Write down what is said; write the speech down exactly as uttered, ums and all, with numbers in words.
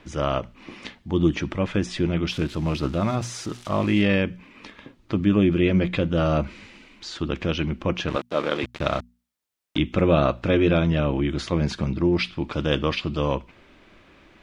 za buduću profesiju nego što je to možda danas, ali je to bilo i vrijeme kada su, da kažem, i počela ta velika i prva previranja u jugoslovenskom društvu, kada je došlo do